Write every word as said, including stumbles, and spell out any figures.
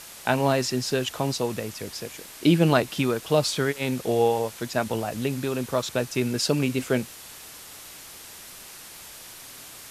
analyzing Search Console data, et cetera. Even like keyword clustering, or for example, like link building, prospecting. There's so many different